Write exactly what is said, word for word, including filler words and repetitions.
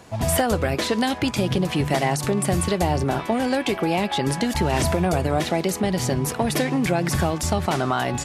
Celebrex should not be taken if you've had aspirin-sensitive asthma or allergic reactions due to aspirin or other arthritis medicines or certain drugs called sulfonamides.